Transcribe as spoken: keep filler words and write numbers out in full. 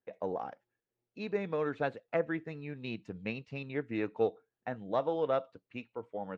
alive. eBay Motors has everything you need to maintain your vehicle and level it up to peak performance